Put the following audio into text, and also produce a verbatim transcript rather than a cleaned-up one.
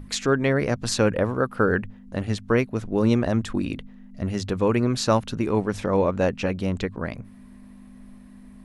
extraordinary episode ever occurred than his break with William M. Tweed and his devoting himself to the overthrow of that gigantic ring.